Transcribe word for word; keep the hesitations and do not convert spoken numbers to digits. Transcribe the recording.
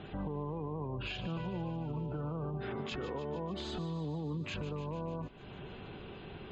خوش نموندم چه آسون چرا